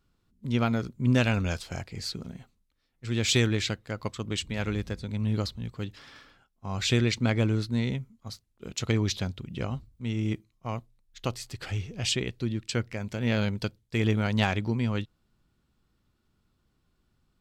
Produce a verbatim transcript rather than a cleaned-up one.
nyilván mindenre nem lehet felkészülni. És ugye a sérülésekkel kapcsolatban is mi erről létezünk, én mindig azt mondjuk, hogy a sérülést megelőzni, azt csak a jóisten tudja. Mi a statisztikai esélyt tudjuk csökkenteni, mint a téli, a nyári gumi, hogy